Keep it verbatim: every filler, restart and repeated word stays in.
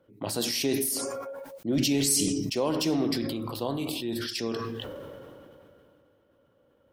Массачусетс, Нью-Жерси, Жоржиа мужуудын колони төлөөлөгчөөр